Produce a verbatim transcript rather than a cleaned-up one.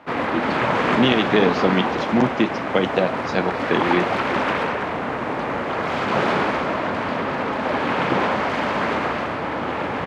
nii ei tee sa mitte smuutit, vaid jäätise kokteili.